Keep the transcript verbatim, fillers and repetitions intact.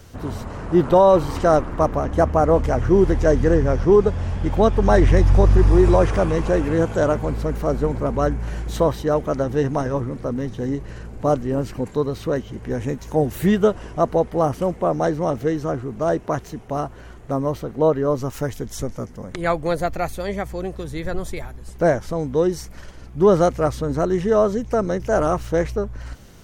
Os idosos que a, que a paróquia ajuda, que a igreja ajuda, e quanto mais gente contribuir, logicamente a igreja terá condição de fazer um trabalho social cada vez maior juntamente aí, Padre Anderson com toda a sua equipe. E a gente convida a população para mais uma vez ajudar e participar da nossa gloriosa festa de Santo Antônio. E algumas atrações já foram inclusive anunciadas. É, são dois, duas atrações religiosas e também terá a festa